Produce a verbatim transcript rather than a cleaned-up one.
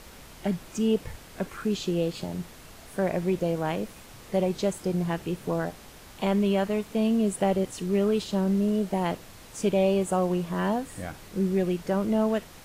a deep appreciation for everyday life that I just didn't have before. And the other thing is that it's really shown me that today is all we have. Yeah. We really don't know what